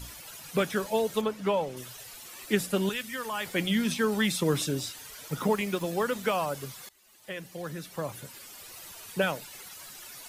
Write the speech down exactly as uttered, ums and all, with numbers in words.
But your ultimate goal is to live your life and use your resources according to the Word of God and for His profit. Now,